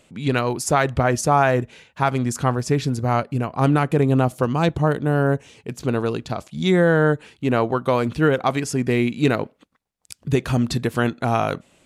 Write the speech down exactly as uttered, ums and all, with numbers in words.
you know, side by side, having these conversations about, you know, I'm not getting enough from my partner. It's been a really tough year. You know, we're going through it. Obviously, they, you know, they come to different uh,